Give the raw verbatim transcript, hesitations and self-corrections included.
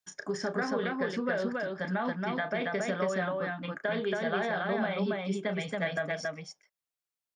kus saab rahulikel suveõhtutel nautida päikeseloojangut ning talvisel ajal lumeehitiste meisterdamist.